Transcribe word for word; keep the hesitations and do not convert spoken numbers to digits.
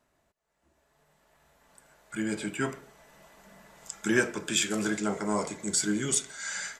Привет, YouTube! Привет подписчикам, зрителям канала Technics Reviews!